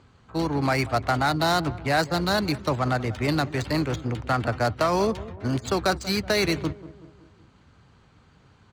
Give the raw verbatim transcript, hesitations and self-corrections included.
Toro maheva tanàna no biazana ny fitaovana lehibe nampiasain'ireo mpitrandraka tao, ny tsoka tsy hita ireto